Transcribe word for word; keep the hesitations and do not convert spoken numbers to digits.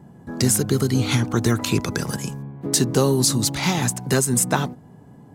disability hampered their capability. To those whose past doesn't stop